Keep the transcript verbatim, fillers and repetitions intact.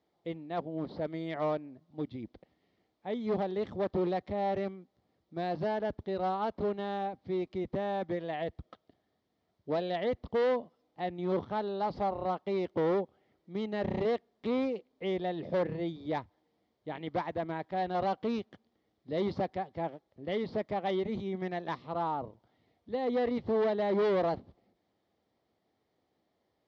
إنه سميع مجيب. أيها الإخوة الأكارم، ما زالت قراءتنا في كتاب العتق، والعتق أن يخلص الرقيق من الرق إلى الحرية، يعني بعدما كان رقيق ليس ك... ليس كغيره من الأحرار، لا يرث ولا يورث،